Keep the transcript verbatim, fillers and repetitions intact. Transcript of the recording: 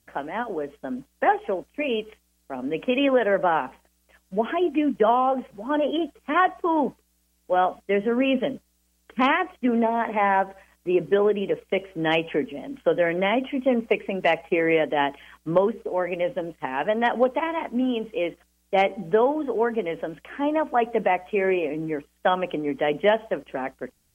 come out with some special treats from the kitty litter box. Why do dogs want to eat cat poop? Well, there's a reason. Cats do not have the ability to fix nitrogen. So there are nitrogen-fixing bacteria that most organisms have, and that what that means is that those organisms, kind of like the bacteria in your stomach and your digestive tract,